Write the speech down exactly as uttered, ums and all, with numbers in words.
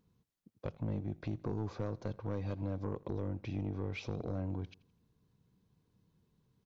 But maybe people who felt that way had never learned the universal language.